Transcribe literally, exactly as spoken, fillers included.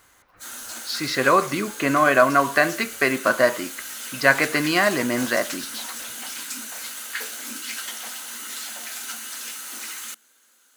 Ciceró diu que no era un autèntic peripatètic, ja que tenia elements èpics.